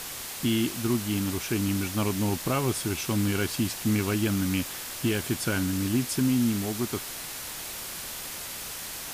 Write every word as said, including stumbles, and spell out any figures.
и другие нарушения международного права, совершенные российскими военными и официальными лицами, не могут